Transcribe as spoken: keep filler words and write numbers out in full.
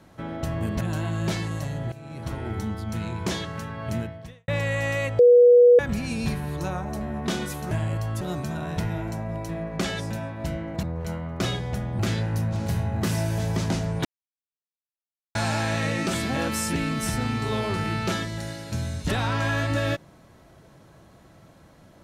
The night he holds me, and the daytime he flies right to my eyes. Eyes have seen some glory.